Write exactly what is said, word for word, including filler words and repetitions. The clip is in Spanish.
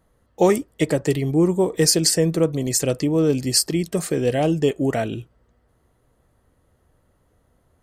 Hoy Ekaterimburgo es el centro administrativo del Distrito Federal de Ural.